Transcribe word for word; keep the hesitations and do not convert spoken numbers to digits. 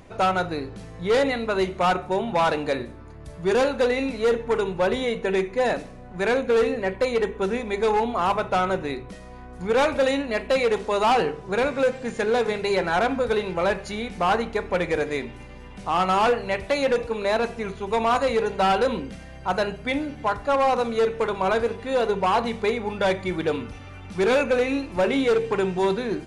தானது ஏன் என்பதை பார்ப்போம் வாருங்கள். விரல்களில் ஏற்படும் வலியை தடுக்க விரல்களில் நெட்டை எடுப்பது மிகவும் ஆபத்தானது. விரல்களில் நெட்டை எடுப்பதால் விரல்களுக்கு செல்ல வேண்டிய நரம்புகளின் வளர்ச்சி பாதிக்கப்படுகிறது. ஆனால் நெட்டை எடுக்கும் நேரத்தில் சுகமாக இருந்தாலும் அதன் பின் பக்கவாதம் ஏற்படும் அளவிற்கு அது பாதிப்பை உண்டாக்கிவிடும். விரல்களில் வலி ஏற்படும் போது